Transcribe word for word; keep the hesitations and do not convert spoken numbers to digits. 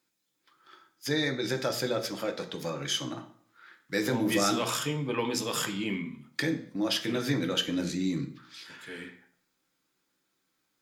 זה, זה תעשה לעצמך את הטובה הראשונה. באיזה מובן? מזרחים ולא מזרחיים. כן, כמו אשכנזים ולא אשכנזיים. אוקיי.